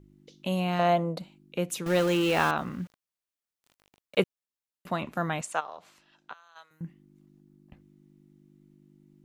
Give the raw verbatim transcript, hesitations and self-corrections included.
and it's really um, it's a point for myself. Um,